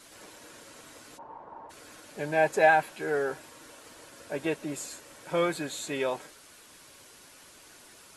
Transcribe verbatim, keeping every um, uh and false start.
And that's after I get these hoses sealed.